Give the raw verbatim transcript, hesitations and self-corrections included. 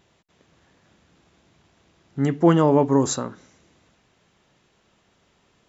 не понял вопроса